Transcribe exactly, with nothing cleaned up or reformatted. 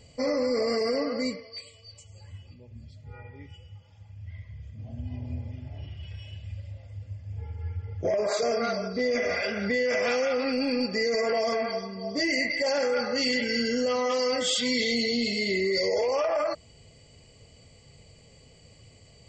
بك وسبح بحمد ربك بالعشي